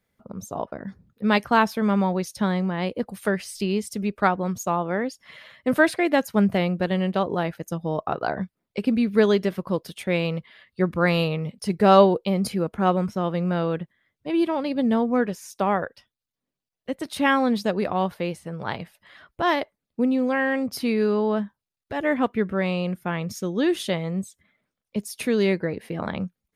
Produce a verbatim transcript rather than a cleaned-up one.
problem solver. In my classroom, I'm always telling my firsties to be problem solvers. In first grade, that's one thing, but in adult life, it's a whole other. It can be really difficult to train your brain to go into a problem-solving mode. Maybe you don't even know where to start. It's a challenge that we all face in life. But when you learn to better help your brain find solutions, it's truly a great feeling.